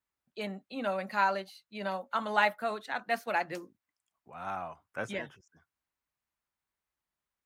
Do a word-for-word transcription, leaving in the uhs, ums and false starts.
in, you know, in college. You know, I'm a life coach. I, that's what I do. Wow. That's yeah. interesting.